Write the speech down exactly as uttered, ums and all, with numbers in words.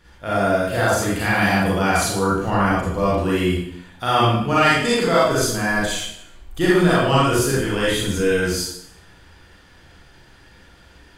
uh, Cassidy kind of had the last word, pouring out the bubbly. Um, when I think about this match, given that one of the stipulations is